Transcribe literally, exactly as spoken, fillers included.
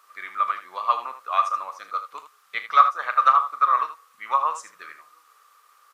පිරිමි ළමයි විවාහ වුණොත් ආසන්න වශයෙන් ගත්තොත් එක් ලක්ෂ හැට දහසක් විතර අලුත් විවාහ සිද්ධ වෙනවා.